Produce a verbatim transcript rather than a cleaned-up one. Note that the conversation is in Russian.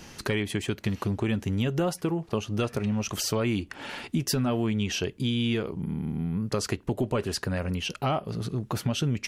скорее всего, все-таки конкуренты не Дастеру, потому что Дастер немножко в своей и ценовой нише, и, так сказать, покупательской, наверное, нише, а с машинами